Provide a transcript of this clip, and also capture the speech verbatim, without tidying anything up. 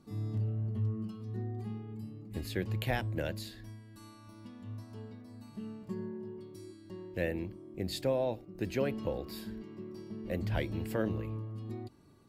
Insert the cap nuts. Then install the joint bolts and tighten firmly.